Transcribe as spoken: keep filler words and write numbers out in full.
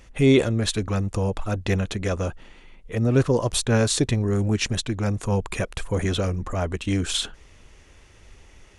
He and Mister Glenthorpe had dinner together in the little upstairs sitting-room which Mister Glenthorpe kept for his own private use.